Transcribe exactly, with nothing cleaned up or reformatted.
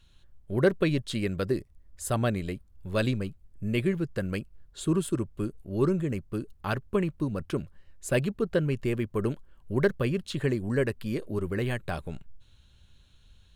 உடற்பயிற்சி என்பது சமநிலை, வலிமை, நெகிழ்வுத்தன்மை, சுறுசுறுப்பு, ஒருங்கிணைப்பு, அர்ப்பணிப்பு மற்றும் சகிப்புத்தன்மை தேவைப்படும் உடற்பயிற்சிகளை உள்ளடக்கிய ஒரு விளையாட்டாகும்.